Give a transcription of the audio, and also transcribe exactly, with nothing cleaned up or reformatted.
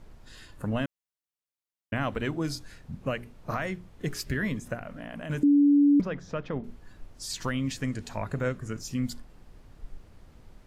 from land now, but it was like I experienced that, man, and it seems like such a strange thing to talk about because it seems